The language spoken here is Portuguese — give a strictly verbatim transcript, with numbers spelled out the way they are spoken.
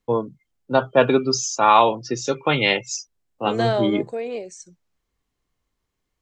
pô, na Pedra do Sal, não sei se você conhece, lá no Não, não Rio. conheço.